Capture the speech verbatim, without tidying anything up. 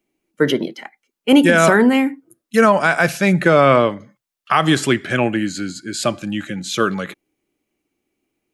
Virginia Tech. Any yeah, concern there? You know, I, I think uh, obviously penalties is is something you can certainly